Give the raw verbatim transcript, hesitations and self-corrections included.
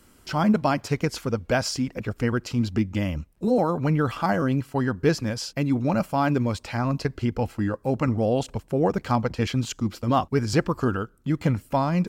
trying to buy tickets for the best seat at your favorite team's big game, or when you're hiring for your business and you want to find the most talented people for your open roles before the competition scoops them up. With ZipRecruiter, you can find,